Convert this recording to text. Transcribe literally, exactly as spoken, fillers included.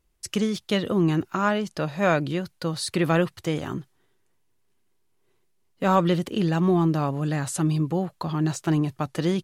skriker ungen argt och högljutt och skruvar upp det igen. Jag har blivit illamående av att läsa min bok och har nästan inget batteri